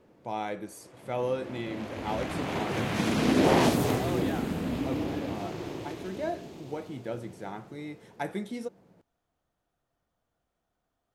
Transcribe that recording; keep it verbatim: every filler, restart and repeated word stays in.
by this fella named Alex O'Connor. Oh, yeah. Uh, I forget what he does exactly. I think he's like